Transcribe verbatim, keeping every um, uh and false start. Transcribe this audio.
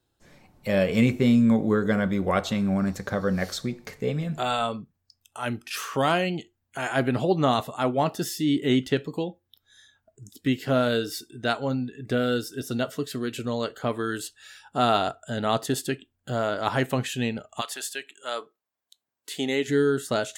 Uh, anything we're going to be watching and wanting to cover next week, Damien? Um, I'm trying. I, I've been holding off. I want to see Atypical because that one does. It's a Netflix original. It covers uh, an autistic, uh, a high functioning autistic uh, teenager slash